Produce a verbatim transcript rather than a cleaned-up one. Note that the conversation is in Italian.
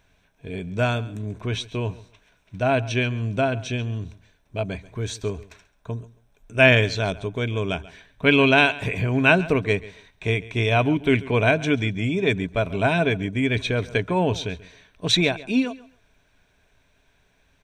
eh, da questo Dagem, Dagem, vabbè, questo, com, eh, esatto, quello là, quello là è un altro che, che, che ha avuto il coraggio di dire, di parlare, di dire certe cose, ossia io